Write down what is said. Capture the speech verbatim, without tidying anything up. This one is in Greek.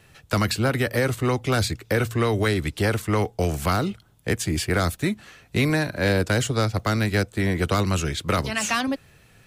Τα μαξιλάρια Airflow Classic, Airflow Wavy και Airflow Oval, έτσι η σειρά αυτή, είναι, ε, τα έσοδα θα πάνε για, τη, για το άλμα ζωής. Μπράβο. Για να κάνουμε